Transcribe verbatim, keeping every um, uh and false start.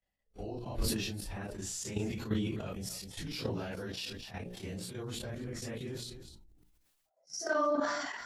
Both oppositions had the same degree of institutional leverage against their respective executives. So,